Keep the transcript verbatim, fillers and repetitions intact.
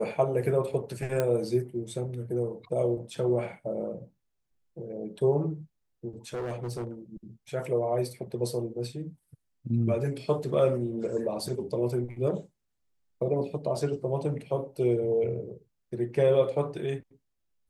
في حلة كده وتحط فيها زيت وسمنة كده وبتاع وتشوح آه، توم، وتشوح مثلا، مش عارف لو عايز تحط بصل ماشي. مم. بعدين تحط بقى ال- العصير الطماطم ده. بعد ما تحط عصير الطماطم تحط آه، تركاية بقى، تحط إيه،